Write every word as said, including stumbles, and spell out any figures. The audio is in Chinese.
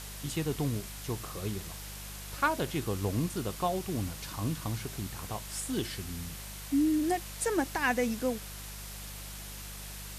一些的动物就可以了。它的这个笼子的高度呢，常常是可以达到四十厘米。嗯，那这么大的一个